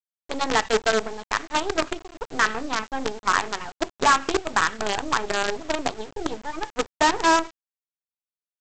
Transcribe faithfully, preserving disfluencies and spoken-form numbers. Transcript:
Cho nên là từ từ mình cảm thấy đôi khi không thích nằm ở nhà coi điện thoại mà lại thích giao tiếp với bạn bè ở ngoài đời với lại những cái gì đó nó thực tế hơn.